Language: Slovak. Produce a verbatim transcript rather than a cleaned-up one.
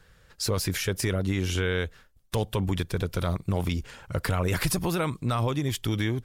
sú asi všetci radi, že toto bude teda, teda nový kráľ. Ja keď sa pozerám na hodiny v štúdiu,